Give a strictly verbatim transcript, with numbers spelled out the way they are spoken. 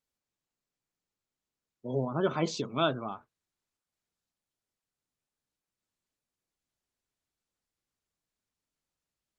哦，那就还行了，是吧？